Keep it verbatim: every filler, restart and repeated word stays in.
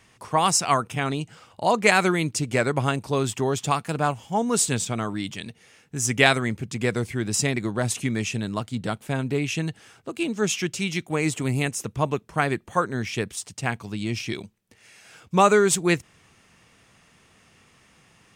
across our county, all gathering together behind closed doors, talking about homelessness in our region. This is a gathering put together through the San Diego Rescue Mission and Lucky Duck Foundation, looking for strategic ways to enhance the public-private partnerships to tackle the issue. Mothers with